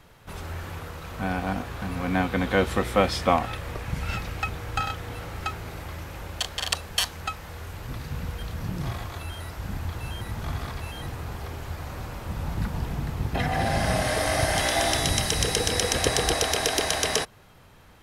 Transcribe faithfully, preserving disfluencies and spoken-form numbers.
Uh, and we're now going to go for a first start.